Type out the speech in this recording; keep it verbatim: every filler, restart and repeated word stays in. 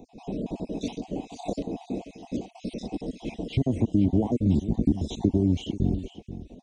Carefully widen the installation.